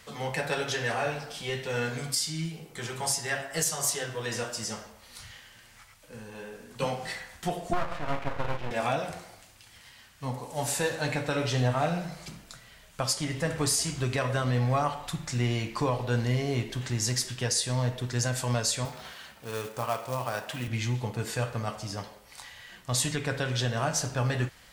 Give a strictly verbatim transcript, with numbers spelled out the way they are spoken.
Mon catalogue général, qui est un outil que je considère essentiel pour les artisans. Euh, donc, pourquoi faire un catalogue général? Donc, on fait un catalogue général parce qu'il est impossible de garder en mémoire toutes les coordonnées et toutes les explications et toutes les informations euh, par rapport à tous les bijoux qu'on peut faire comme artisan. Ensuite, le catalogue général, ça permet de